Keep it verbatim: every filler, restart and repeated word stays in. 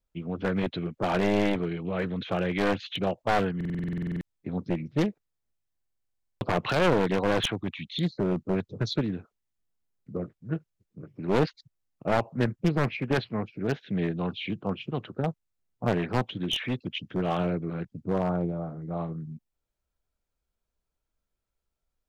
Ils vont jamais te parler, ils vont, ils vont te faire la gueule. Si tu leur parles, ils vont t'éviter. Après, les relations que tu tisses peuvent être très solides. Dans le sud-ouest, alors même plus dans le sud-est que dans le sud-ouest, mais dans le sud, dans le sud en tout cas, ah, les gens tout de suite, tu peux la, tu peux la, la, la